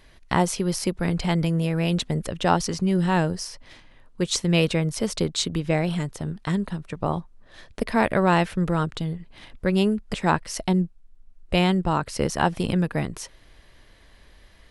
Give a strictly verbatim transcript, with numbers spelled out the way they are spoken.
as he was superintending the arrangements of Joss's new house, which the Major insisted should be very handsome and comfortable. The cart arrived from Brompton, bringing the trucks and bandboxes of the immigrants.